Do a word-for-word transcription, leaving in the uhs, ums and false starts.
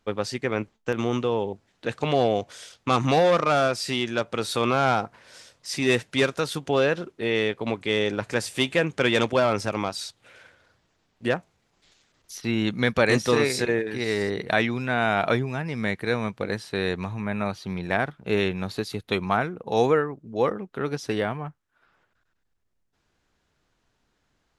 Pues básicamente el mundo es como mazmorra, si la persona, si despierta su poder, eh, como que las clasifican, pero ya no puede avanzar más. ¿Ya? Sí, me parece Entonces, que hay una, hay un anime, creo, me parece más o menos similar. Eh, no sé si estoy mal. Overworld, creo que se llama.